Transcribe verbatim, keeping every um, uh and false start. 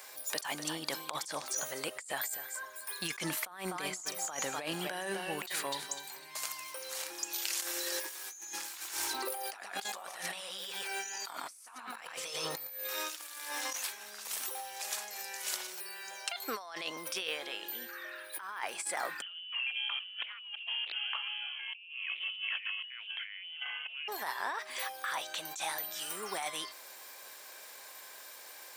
but I need a bottle of elixir. You can find this by the Rainbow Waterfall. Don't bother me, I'm sunbathing. Good morning, dearie. I sell... I can tell you where the